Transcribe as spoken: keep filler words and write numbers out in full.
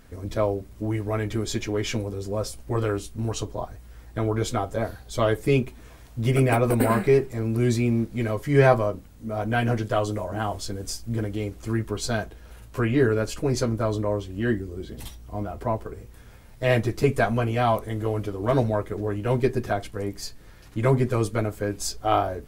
you know, until we run into a situation where there's less, where there's more supply, and we're just not there. So I think getting out of the market and losing, you know, if you have a, a nine hundred thousand dollar house and it's going to gain three percent per year, that's twenty-seven thousand dollars a year you're losing on that property. And to take that money out and go into the rental market where you don't get the tax breaks, you don't get those benefits, uh,